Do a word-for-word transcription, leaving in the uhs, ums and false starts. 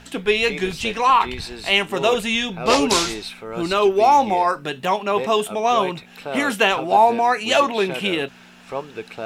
to be a Gucci Glock. And for those of you boomers who know Walmart but don't know Post Malone, here's that Walmart yodeling kid. From the